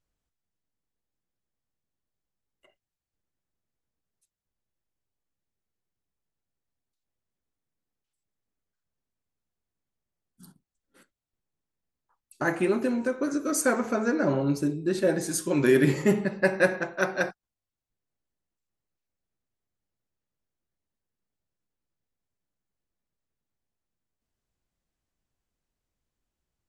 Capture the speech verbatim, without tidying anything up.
Aqui não tem muita coisa que eu saiba fazer, não. Não sei deixar eles se esconderem.